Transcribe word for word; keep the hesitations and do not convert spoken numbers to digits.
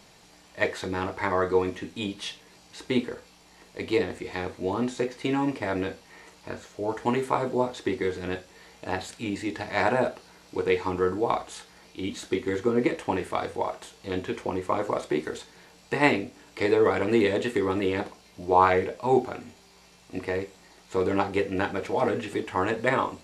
X amount of power going to each speaker. Again, if you have one sixteen ohm cabinet, has four twenty-five watt speakers in it, that's easy to add up with a hundred watts. Each speaker is going to get twenty-five watts into twenty-five watt speakers. Bang! Okay, they're right on the edge if you run the amp wide open. Okay, so they're not getting that much wattage if you turn it down.